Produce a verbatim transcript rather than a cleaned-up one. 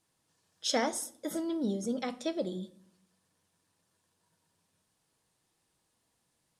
Chess is an amusing activity.